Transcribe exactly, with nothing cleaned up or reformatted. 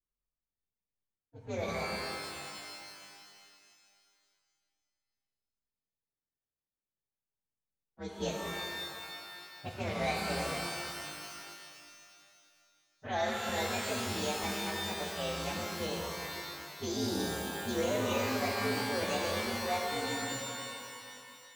Probablemente sería tan alta porque digamos que sí, si voy a ver una cultura,